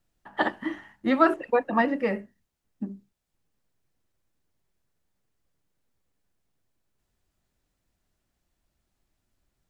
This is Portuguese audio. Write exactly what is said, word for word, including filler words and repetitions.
E você gosta mais de quê?